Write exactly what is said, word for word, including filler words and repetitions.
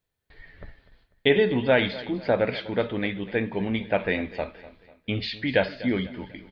Eredu da hizkuntza berreskuratu nahi duten komunitateentzat, inspirazio iturri.